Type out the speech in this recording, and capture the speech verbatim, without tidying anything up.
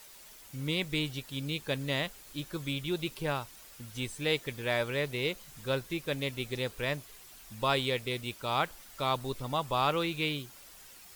में बेयकीनी कन्नै इक वीडियो दिक्खेआ जिसलै इक ड्राइवरै दे गलती कन्नै डिग्गने परैंत्त ब्हाई अड्डे दी कार्ट काबू थमां बाह्‌र होई गेई।